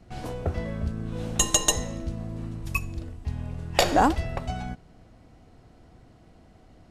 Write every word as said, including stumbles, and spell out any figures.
هلا